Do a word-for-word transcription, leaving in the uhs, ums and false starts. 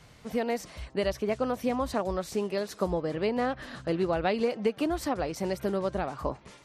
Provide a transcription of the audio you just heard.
Canciones de las que ya conocíamos algunos singles como Verbena, El Vivo al Baile. ¿De qué nos habláis en este nuevo trabajo?